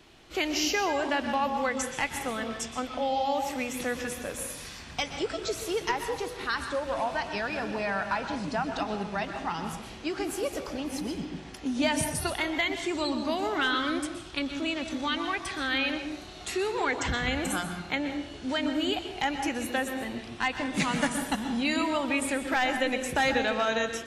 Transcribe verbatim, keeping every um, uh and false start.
Can show that Bob works excellent on all three surfaces. And you can just see it as he just passed over all that area where I just dumped all of the breadcrumbs. You can see it's a clean sweep. Yes, so and then he will go around and clean it one more time, two more times, uh-huh. and when we empty this dustbin, I can promise you will be surprised and excited about it.